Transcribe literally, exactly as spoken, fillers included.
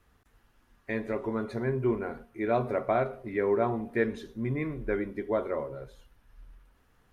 Entre el començament d'una i l'altra part hi haurà un temps mínim de vint-i-quatre hores.